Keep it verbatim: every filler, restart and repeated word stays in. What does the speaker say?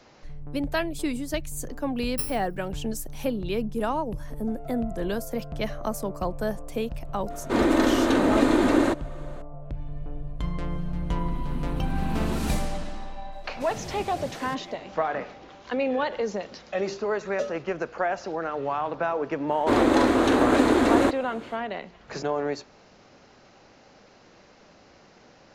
Vinteren tjue tjueseks kan bli P R-bransjens hellige gral, en endeløs rekke av såkalte take-out. What's take out the trash day? Friday. I mean, what is it? Any stories we have to give the press that we're not wild about, we give them all on Friday. Why do you do it on Friday? Because no one reads